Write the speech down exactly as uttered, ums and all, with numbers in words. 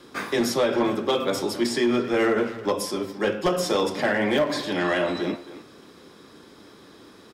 Inside one of the blood vessels, we see that there are lots of red blood cells carrying the oxygen around in.